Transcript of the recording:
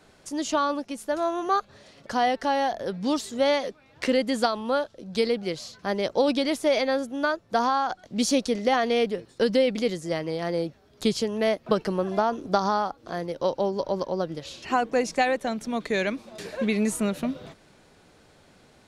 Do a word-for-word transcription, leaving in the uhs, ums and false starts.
Şimdi şu anlık istemem ama K Y K'ya burs ve kredi zammı gelebilir. Hani o gelirse en azından daha bir şekilde hani ödeyebiliriz yani. Yani geçinme bakımından daha hani ol, ol, olabilir. Halkla ilişkiler ve tanıtım okuyorum. Birinci sınıfım.